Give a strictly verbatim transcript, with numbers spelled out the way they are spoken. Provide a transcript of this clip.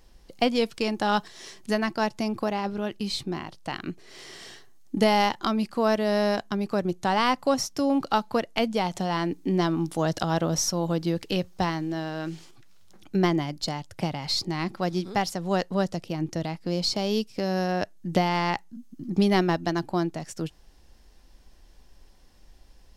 Egyébként a zenekart én korábbról ismertem. De amikor, amikor mi találkoztunk, akkor egyáltalán nem volt arról szó, hogy ők éppen menedzsert keresnek, vagy így persze vol, voltak ilyen törekvéseik, de mi nem ebben a kontextusban